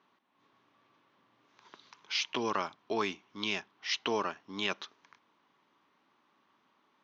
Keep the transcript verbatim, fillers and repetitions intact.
штора ой не штора нет